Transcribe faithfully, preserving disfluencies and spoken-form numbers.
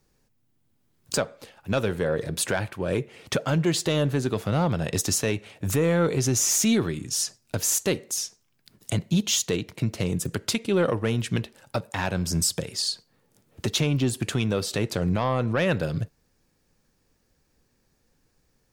So, another very abstract way to understand physical phenomena is to say there is a series of states, and each state contains a particular arrangement of atoms in space. The changes between those states are non-random,